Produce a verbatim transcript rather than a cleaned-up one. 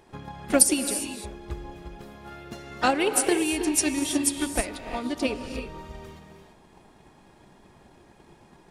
Procedure. Arrange the reagent solutions prepared on the table.